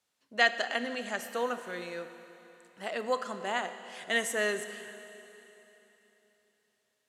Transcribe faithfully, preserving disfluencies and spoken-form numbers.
that the enemy has stolen from you, that it will come back. And it says,